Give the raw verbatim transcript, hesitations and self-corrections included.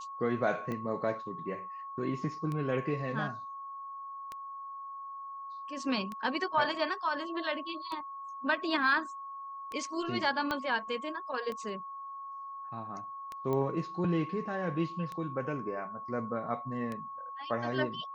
कोई बात नहीं, मौका छूट गया। तो इस स्कूल में लड़के हैं ना? हाँ। किसमें? अभी तो कॉलेज है ना, कॉलेज में लड़के हैं। बट यहाँ स्कूल में ठीक। ज्यादा मजे आते थे ना कॉलेज से। हाँ हाँ। तो स्कूल एक ही था या बीच में स्कूल बदल गया, मतलब आपने नहीं, पढ़ाई? मतलब कि